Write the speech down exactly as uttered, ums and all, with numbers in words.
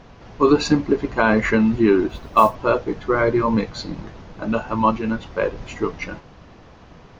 Other simplifications used are perfect radial mixing and a homogeneous bed structure.